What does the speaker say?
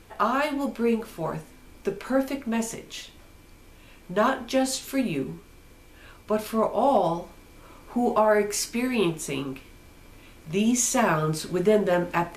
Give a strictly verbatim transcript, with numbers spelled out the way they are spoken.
I will bring forth the perfect message, not just for you, but for all who are experiencing these sounds within them at